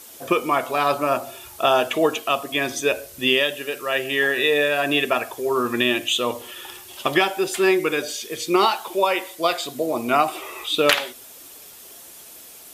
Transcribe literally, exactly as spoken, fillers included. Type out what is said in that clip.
Put my plasma uh, torch up against the, the edge of it right here. Yeah, I need about a quarter of an inch. So I've got this thing, but it's it's not quite flexible enough. So